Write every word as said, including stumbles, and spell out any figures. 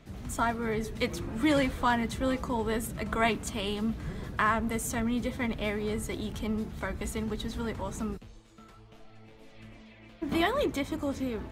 Cyber is, it's really fun, it's really cool, there's a great team, um, there's so many different areas that you can focus in, which is really awesome. The only difficulty